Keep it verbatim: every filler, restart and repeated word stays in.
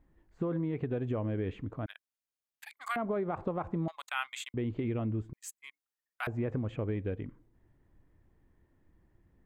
ظلمیه که داره جامعه بهش میکنه. فکر میکنم گاهی وقتا وقتی ما متهم میشیم به اینکه ایران دوست نیستیم، وضعیت مشابهی داریم.